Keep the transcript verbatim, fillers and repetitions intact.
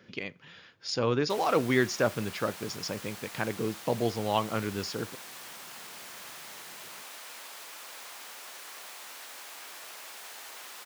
game. So there's a lot of weird stuff in the truck business, I think, that kind of goes bubbles along under the surface.